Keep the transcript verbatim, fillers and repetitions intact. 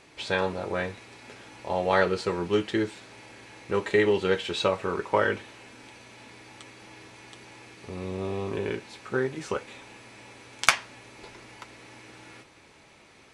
sound that way. All wireless over Bluetooth. No cables or extra software required. And it's pretty slick.